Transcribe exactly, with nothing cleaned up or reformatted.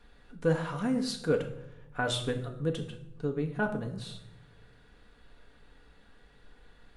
The highest good has been admitted to be happiness.